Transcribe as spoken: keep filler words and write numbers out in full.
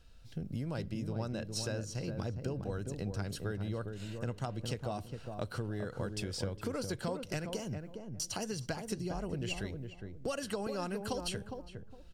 You might be the one that says, hey, my billboard's in Times Square, New York, and it'll probably kick off a career or two. So kudos to Coke. And again, let's tie this back to the auto industry. What is going on in culture?